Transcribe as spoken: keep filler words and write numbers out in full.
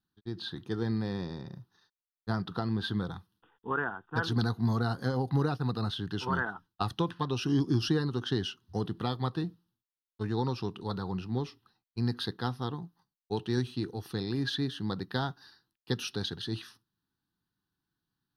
συζήτηση και δεν είναι για να το κάνουμε σήμερα. Ωραία. Και σήμερα έχουμε ωραία, έχουμε ωραία θέματα να συζητήσουμε. Ωραία. Αυτό πάντως η ουσία είναι το εξής. Ότι πράγματι το γεγονός ότι ο ανταγωνισμός είναι ξεκάθαρο ότι έχει ωφελήσει σημαντικά και τους τέσσερις. Έχει